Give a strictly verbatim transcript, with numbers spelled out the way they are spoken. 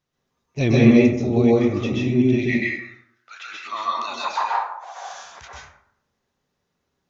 They made the boy continue digging, but he found nothing.